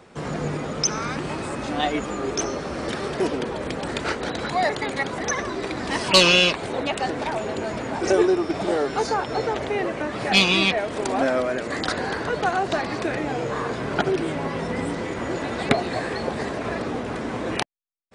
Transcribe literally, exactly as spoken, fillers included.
Nice. They're a little bit nervous. I thought, I thought feeling about to get a for one. No, I don't. I thought I was actually